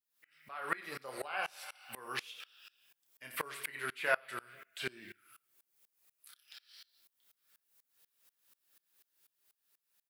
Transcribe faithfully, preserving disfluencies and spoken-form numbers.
by reading the last verse in First Peter chapter two.